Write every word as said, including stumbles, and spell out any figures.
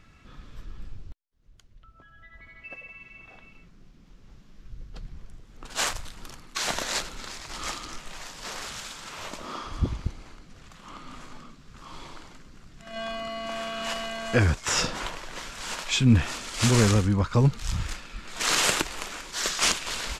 Evet. Şimdi buraya da bir bakalım.